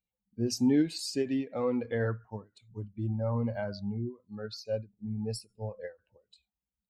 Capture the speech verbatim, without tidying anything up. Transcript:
This new city-owned airport would be known as New Merced Municipal Airport.